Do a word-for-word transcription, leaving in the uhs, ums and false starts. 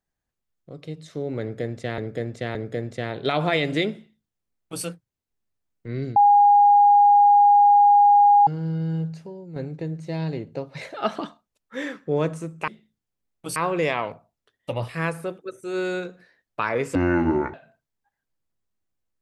OK，出门跟家人跟家人跟家老花眼睛。不是，嗯嗯，出门跟家里都会哦，我知道不是到了，什么？它是不是白色的？